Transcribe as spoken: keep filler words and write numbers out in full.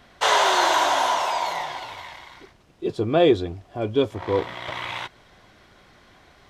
It's amazing how difficult